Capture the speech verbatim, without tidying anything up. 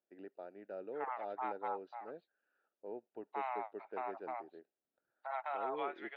के लिए पानी डालो और आग लगाओ उसमें, वो पुट पुट पुट पुट करके चलती थी। वो